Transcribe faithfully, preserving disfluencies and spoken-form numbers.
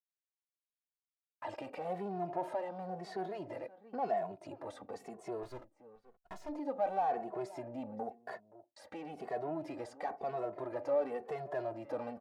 Al che Kevin non può fare a meno di sorridere. Non è un tipo superstizioso. Ha sentito parlare di questi D-Book, spiriti caduti che scappano dal purgatorio e tentano di tormentare